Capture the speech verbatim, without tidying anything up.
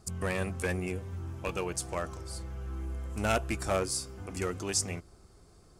grand venue, although it sparkles, not because of your glistening